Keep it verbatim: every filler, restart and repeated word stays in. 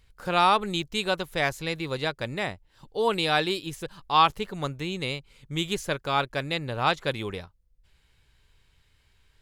खराब नीतिगत फैसलें दी वजह कन्नै होने आह्‌ली इस आर्थिक मंदी ने मिगी सरकार कन्नै नराज करी ओड़ेआ।